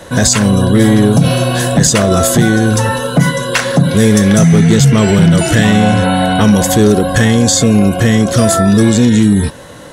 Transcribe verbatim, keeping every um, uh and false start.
That's on the real, that's all I feel. Leaning up against my window pane, I'ma feel the pain soon. Pain comes from losing you.